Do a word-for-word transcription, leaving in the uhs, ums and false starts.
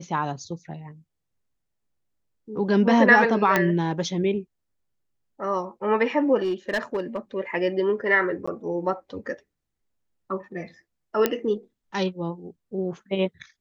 على السفرة يعني. وجنبها ممكن بقى اعمل طبعا بشاميل. اه هما بيحبوا الفراخ والبط والحاجات دي، ممكن اعمل برضه بط وكده او فراخ او الاتنين. ايوه و- وفراخ.